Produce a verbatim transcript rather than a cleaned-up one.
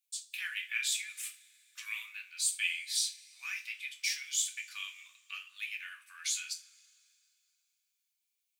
Gary, as you've grown in the space, why did you choose to become a leader versus